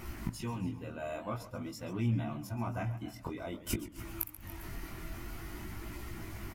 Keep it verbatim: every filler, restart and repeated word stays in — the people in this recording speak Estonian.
missioonidele vastamise võime on sama tähtis kui I Q.